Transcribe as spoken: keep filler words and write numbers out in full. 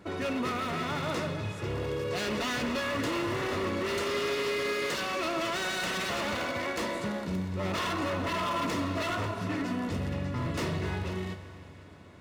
And I know you realize that I'm the one who loves you.